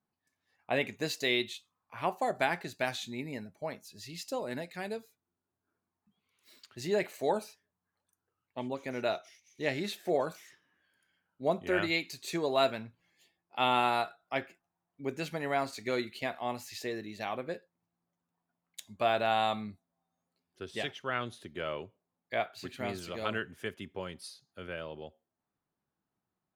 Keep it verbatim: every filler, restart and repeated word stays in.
I think at this stage, how far back is Bastianini in the points? Is he still in it, kind of? Is he like fourth? I'm looking it up. Yeah, he's fourth. one thirty-eight yeah. to two eleven. Uh, I, with this many rounds to go, you can't honestly say that he's out of it. But um, so yeah. six rounds to go. Yeah, six which rounds means to there's go. one hundred fifty points available.